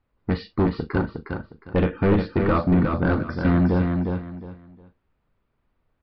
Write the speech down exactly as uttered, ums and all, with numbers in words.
Respucia that opposed the government of Alexander